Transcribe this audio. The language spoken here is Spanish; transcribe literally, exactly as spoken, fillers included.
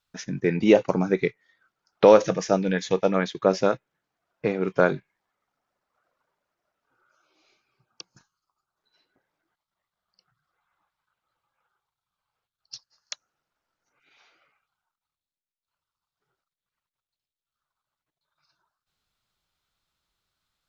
se entendía, por más de que todo está pasando en el sótano de su casa, es brutal.